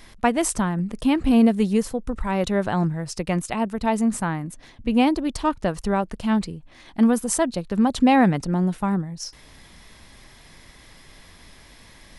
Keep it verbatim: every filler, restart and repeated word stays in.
By this time, the campaign of the youthful proprietor of Elmhurst against advertising signs began to be talked of throughout the county, and was the subject of much merriment among the farmers.